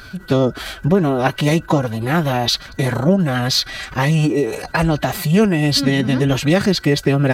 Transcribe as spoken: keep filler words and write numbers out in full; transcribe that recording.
Bueno, aquí hay coordenadas, eh, runas, hay eh, anotaciones de, uh-huh. de, de los viajes que este hombre